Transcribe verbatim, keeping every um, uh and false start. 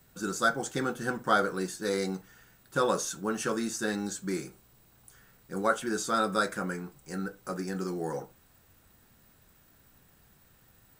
The disciples came unto him privately, saying, Tell us, when shall these things be? And what shall be the sign of thy coming and of the end of the world?